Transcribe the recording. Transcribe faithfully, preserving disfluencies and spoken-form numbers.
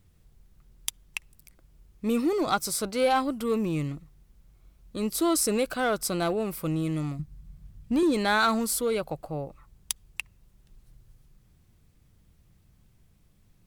Mihunu atosode ahodoɔ mmienu. Ntoosi ne carrot na ɛwɔ mfonin no mu. Ne nyinaa ahosuo yɛ kɔkɔɔ.